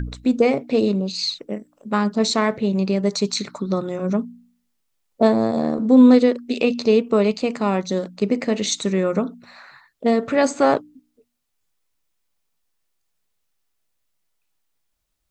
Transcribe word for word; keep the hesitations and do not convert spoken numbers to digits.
Bir de peynir. Eee, ben kaşar peyniri ya da çeçil kullanıyorum. Eee, bunları bir ekleyip böyle kek harcı gibi karıştırıyorum. Eee, pırasa